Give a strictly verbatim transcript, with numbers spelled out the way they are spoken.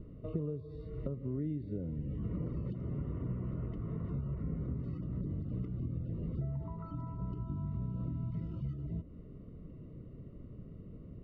calculus of reason.